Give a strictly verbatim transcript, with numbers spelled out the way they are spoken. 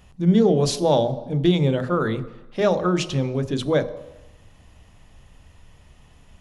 The mule was slow, and being in a hurry, Hale urged him with his whip.